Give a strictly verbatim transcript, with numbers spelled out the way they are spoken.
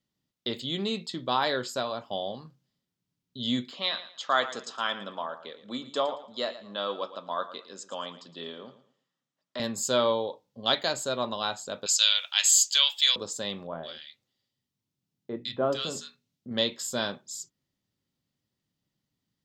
if you need to buy or sell a home, you can't try to time the market. We don't yet know what the market is going to do. And so, like I said on the last episode, I still feel the same way. It, it doesn't, doesn't make sense